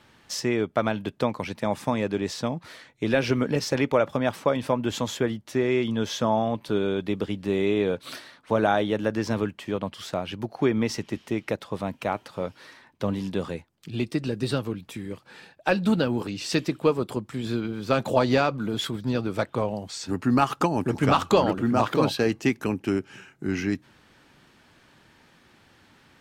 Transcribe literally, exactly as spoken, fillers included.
C'est pas mal de temps quand j'étais enfant et adolescent. Et là, je me laisse aller pour la première fois à une forme de sensualité innocente, euh, débridée. Euh, voilà, il y a de la désinvolture dans tout ça. J'ai beaucoup aimé cet été quatre-vingt-quatre euh, dans l'île de Ré. L'été de la désinvolture. Aldo Naouri, c'était quoi votre plus incroyable souvenir de vacances ? Le plus marquant, en tout le plus cas. Marquant, le, le plus marquant, marquant, ça a été quand euh, j'ai